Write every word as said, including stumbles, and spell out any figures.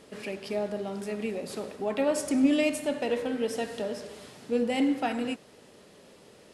the trachea, the lungs, everywhere. So whatever stimulates the peripheral receptors will then finally